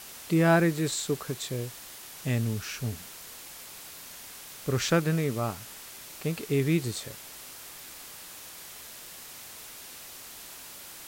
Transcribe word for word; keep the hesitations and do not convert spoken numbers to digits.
ત્યારે જે સુખ છે એનું શું? પૃષદની વાત કંઈક એવી જ છે.